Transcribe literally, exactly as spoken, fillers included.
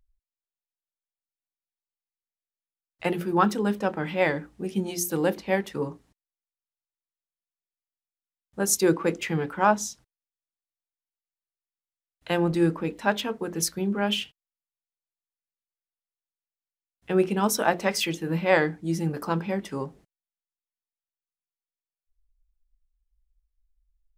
And if we want to lift up our hair, we can use the Lift Hair tool. Let's do a quick trim across. And we'll do a quick touch-up with the screen brush. And we can also add texture to the hair using the Clump Hair tool.